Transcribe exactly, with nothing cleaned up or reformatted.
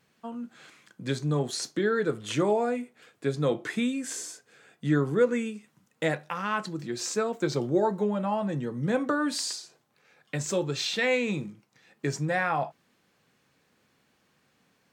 There's no spirit of joy. There's no peace. You're really at odds with yourself. There's a war going on in your members. And so the shame is now